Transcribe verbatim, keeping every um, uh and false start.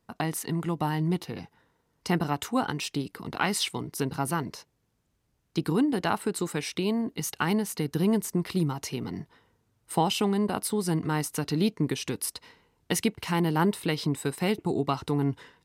als im globalen Mittel. Temperaturanstieg und Eisschwund sind rasant. Die Gründe dafür zu verstehen, ist eines der dringendsten Klimathemen. Forschungen dazu sind meist satellitengestützt. Es gibt keine Landflächen für Feldbeobachtungen,